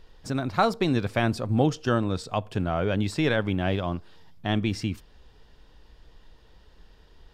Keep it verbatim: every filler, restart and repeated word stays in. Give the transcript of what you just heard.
And it has been the defence of most journalists up to now, and you see it every night on N B C.